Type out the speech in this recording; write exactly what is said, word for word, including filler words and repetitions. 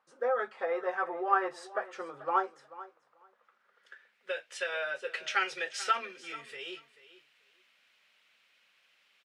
They're okay. They have a wide spectrum of light that uh, that can transmit some U V.